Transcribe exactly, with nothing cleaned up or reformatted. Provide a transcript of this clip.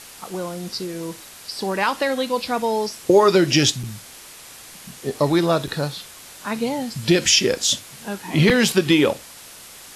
willing to sort out their legal troubles. Or they're just, are we allowed to cuss? I guess. Dipshits. Okay. Here's the deal.